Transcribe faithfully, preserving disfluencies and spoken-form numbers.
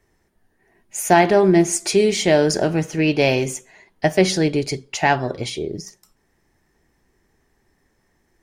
Seidel missed two shows over three days, officially due to travel issues.